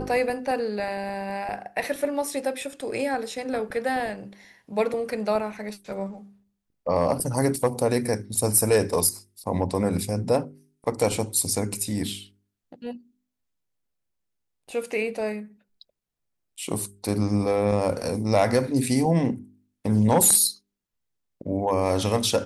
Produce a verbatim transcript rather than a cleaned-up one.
طيب انت ال- اخر فيلم مصري طب شفته ايه؟ علشان لو كده برضو ممكن ندور على حاجة شبهه. آه آخر حاجة اتفرجت عليها كانت مسلسلات أصلا في رمضان اللي فات ده. اتفرجت على شوية مسلسلات كتير. مم. شفت ايه طيب؟ شفت ال- اللي عجبني فيهم النص وأشغال شقة.